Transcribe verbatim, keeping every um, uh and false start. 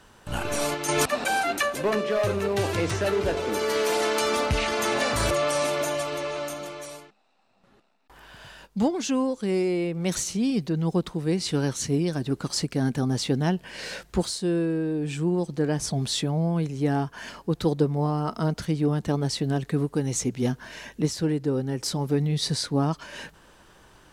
Buongiorno e saluto a tutti. Bonjour et merci de nous retrouver sur R C I, Radio Corsica International, pour ce jour de l'Assomption. Il y a autour de moi un trio international que vous connaissez bien, les Soledone. Elles sont venues ce soir